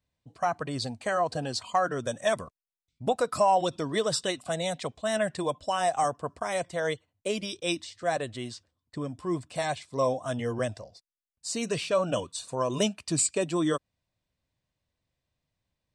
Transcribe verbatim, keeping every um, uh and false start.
properties in Carrollton is harder than ever. Book a call with the Real Estate Financial Planner to apply our proprietary eighty-eight strategies to improve cash flow on your rentals. See the show notes for a link to schedule your